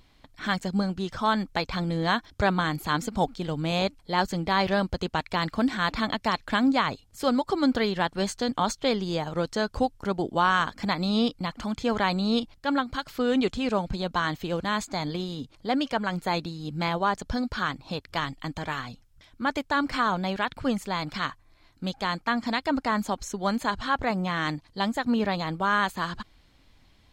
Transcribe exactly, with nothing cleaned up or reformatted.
ห่างจากเมืองบีคอนไปทางเหนือประมาณสามสิบหกกิโลเมตรแล้วจึงได้เริ่มปฏิบัติการค้นหาทางอากาศครั้งใหญ่ส่วนมุขมนตรีรัฐเวสเทิร์นออสเตรเลียโรเจอร์คุกระบุว่าขณะนี้นักท่องเที่ยวรายนี้กำลังพักฟื้นอยู่ที่โรงพยาบาลฟิโอนาสแตนลีย์และมีกำลังใจดีแม้ว่าจะเพิ่งผ่านเหตุการณ์อันตรายมาติดตามข่าวในรัฐควีนสแลนด์ค่ะมีการตั้งคณะกรรมการสอบสวนสหภาพแรงงานหลังจากมีรายงานว่าสหภาพ